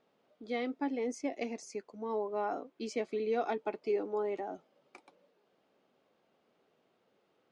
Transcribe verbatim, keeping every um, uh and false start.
Ya en Palencia ejerció como abogado y se afilió al Partido Moderado.